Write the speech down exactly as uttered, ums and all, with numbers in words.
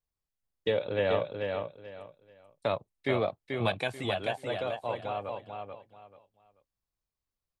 เยอะแล้วแล้วแบบฟีลแบบเหมือนเกษียณแล้วแล้วก็ออกมาแบบ